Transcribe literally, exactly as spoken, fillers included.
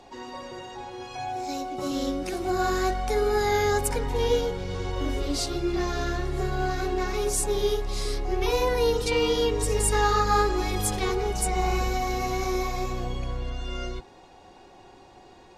I think of what the world could be, a vision of the one I see. A million dreams is all it's gonna take.